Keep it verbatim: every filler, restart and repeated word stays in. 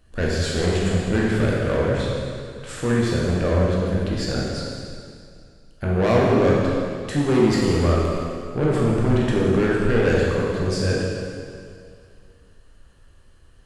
Prices range from thirty-five dollars to forty-seven dollars and fifty cents. And while we looked, two ladies came up. One of whom pointed to a bird of paradise corpse and said,